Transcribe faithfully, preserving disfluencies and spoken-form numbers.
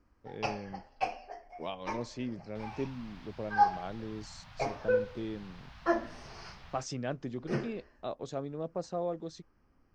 Eh, wow, no, sí, realmente el- lo paranormal es ciertamente mm, fascinante. Yo creo que, ah, o sea, a mí no me ha pasado algo así